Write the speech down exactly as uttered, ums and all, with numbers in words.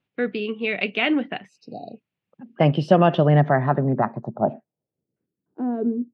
for being here again with us today. Thank you so much, Alina, for having me back. It's a pleasure. Um,